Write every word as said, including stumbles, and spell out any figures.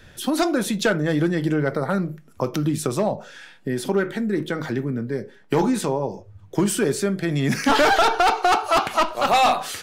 손상될 수 있지 않느냐 이런 얘기를 갖다 하는 것들도 있어서 예, 서로의 팬들의 입장을 갈리고 있는데 여기서 골수 에스엠 팬인 아하!